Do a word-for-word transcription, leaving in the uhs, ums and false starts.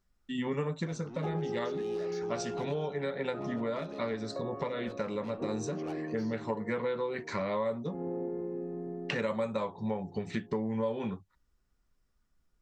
Y uno no quiere ser tan amigable, así como en la, en la antigüedad, a veces como para evitar la matanza, el mejor guerrero de cada bando era mandado como a un conflicto uno a uno.